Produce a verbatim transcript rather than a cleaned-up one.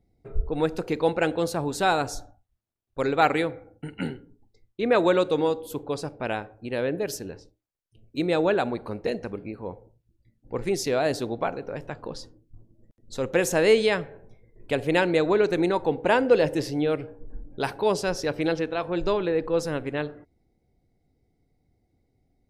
como estos que compran cosas usadas por el barrio, y mi abuelo tomó sus cosas para ir a vendérselas. Y mi abuela muy contenta porque dijo, por fin se va a desocupar de todas estas cosas. Sorpresa de ella, que al final mi abuelo terminó comprándole a este señor las cosas y al final se trajo el doble de cosas al final.